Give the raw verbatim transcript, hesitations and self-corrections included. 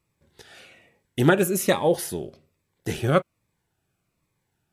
Ich meine, das ist ja auch so. Der Jörg